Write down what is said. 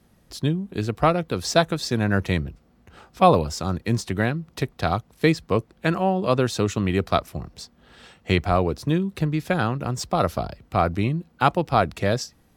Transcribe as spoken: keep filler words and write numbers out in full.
It's New is a product of Sack of Sin Entertainment. Follow us on Instagram, TikTok, Facebook, and all other social media platforms. Hey Pal, What's New can be found on Spotify, Podbean, Apple Podcasts,